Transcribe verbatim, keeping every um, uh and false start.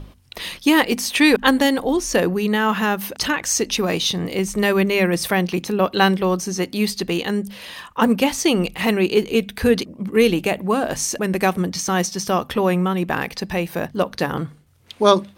Yeah, it's true. And then also we now have tax situation is nowhere near as friendly to lo- landlords as it used to be. And I'm guessing, Henry, it, it could really get worse when the government decides to start clawing money back to pay for lockdown. Well,